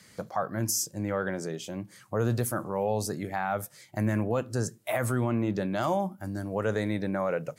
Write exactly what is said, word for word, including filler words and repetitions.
departments in the organization? What are the different roles that you have? And then what does everyone need to know? And then what do they need to know at a